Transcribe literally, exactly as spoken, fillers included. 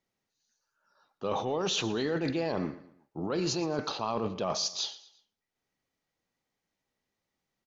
The horse reared again, raising a cloud of dust.